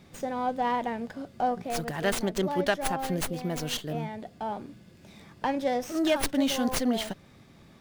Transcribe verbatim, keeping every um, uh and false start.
Sogar das mit dem Butterzapfen ist nicht mehr so schlimm. Jetzt bin ich schon ziemlich ver...